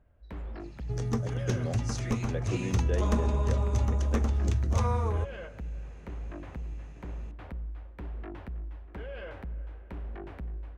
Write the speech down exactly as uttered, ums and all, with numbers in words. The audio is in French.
Actuellement, la commune d'Aïdanka est active.